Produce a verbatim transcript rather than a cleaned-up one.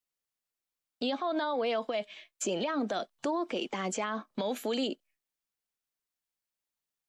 以后呢，我也会尽量的多给大家谋福利。